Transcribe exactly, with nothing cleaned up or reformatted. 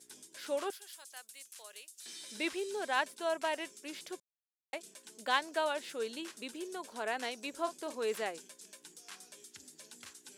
ষোড়শ শতাব্দীর পরে বিভিন্ন রাজদরবারের পৃষ্ঠপোষকতায় গান গাওয়ার শৈলী বিভিন্ন ঘরানায় বিভক্ত হয়ে যায়।